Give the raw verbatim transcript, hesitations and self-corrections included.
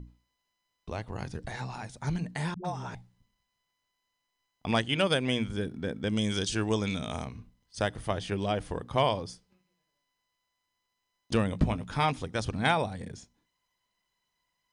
Black Rise, they're allies. I'm an ally. I'm like, you know that means that that, that means that you're willing to um, sacrifice your life for a cause during a point of conflict. That's what an ally is.